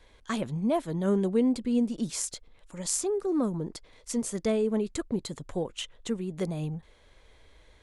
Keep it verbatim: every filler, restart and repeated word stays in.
I have never known the wind to be in the east for a single moment since the day when he took me to the porch to read the name.